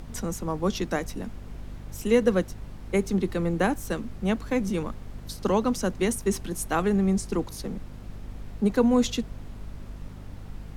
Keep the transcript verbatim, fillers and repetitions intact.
на самого читателя. Следовать этим рекомендациям необходимо в строгом соответствии с представленными инструкциями. Никому из, чит...